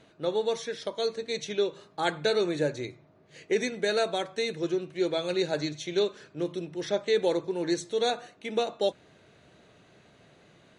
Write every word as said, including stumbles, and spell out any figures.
নববর্ষের সকাল থেকেই ছিল আড্ডার মেজাজে। এদিন বেলা বাড়তেই ভোজনপ্রিয় বাঙালি হাজির ছিল নতুন পোশাকে বড় কোনো রেস্তোরাঁ কিংবা